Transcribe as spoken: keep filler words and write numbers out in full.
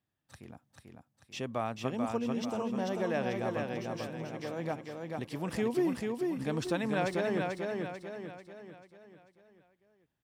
תחילה, תחילה, שבה דברים יכולים להשתנות מהרגע להרגע, לכיוון חיובי, גם משתנים להרגע להרגע.